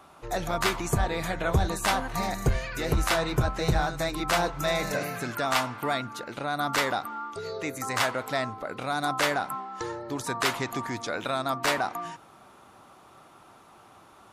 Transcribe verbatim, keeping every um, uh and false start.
Alpha BT सारे header वाले साथ हैं, यही सारी बातें याद आएंगी बाद में। डस्टल डाउन ग्राइंड चल रहा ना बेड़ा, तेजी से हेडर क्लैन पड़ रहा ना बेड़ा, दूर से देखे तू क्यों चल रहा ना बेड़ा।